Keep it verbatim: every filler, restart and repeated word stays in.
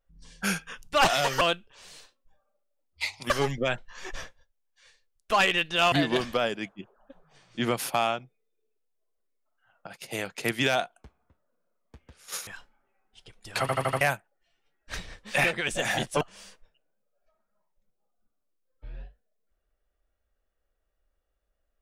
Beide. Wir wurden bei... Beide da. Wir wurden beide überfahren. Okay, okay, wieder... Ja, ich geb dir... Komm, komm, komm, her. Junge, ist ja viel zu...